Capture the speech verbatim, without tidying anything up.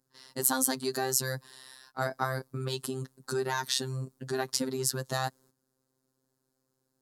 It sounds like you guys are, are, are making good action, good activities with that.